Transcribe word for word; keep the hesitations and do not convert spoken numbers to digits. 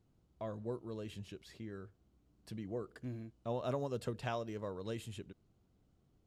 our work relationships here to be work. Mm-hmm. I, I don't want the totality of our relationship to